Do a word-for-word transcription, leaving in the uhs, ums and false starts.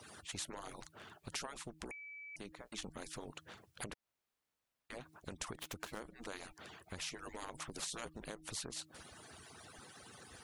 She smiled, a trifle broad the occasion, I thought, and here and twitched a curtain there, as she remarked with a certain emphasis,